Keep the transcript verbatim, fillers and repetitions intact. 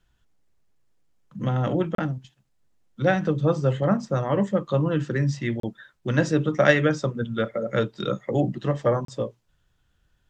معقول بقى أنا مش لا أنت بتهزر، فرنسا معروفة القانون الفرنسي و... والناس اللي بتطلع أي بعثة من الحقوق بتروح فرنسا.